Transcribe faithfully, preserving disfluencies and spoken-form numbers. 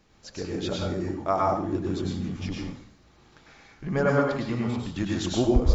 que é janeiro a abril de dois mil e vinte e um. Primeiramente, queríamos pedir desculpas